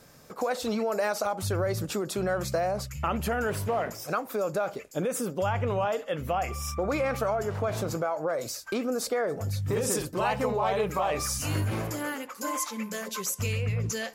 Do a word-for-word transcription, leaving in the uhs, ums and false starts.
A question you wanted to ask opposite race, but you were too nervous to ask? I'm Turner Sparks. And I'm Phil Duckett. And this is Black and White Advice, where we answer all your questions about race, even the scary ones. This, this is Black and White Advice. You've got a question, but you're scared to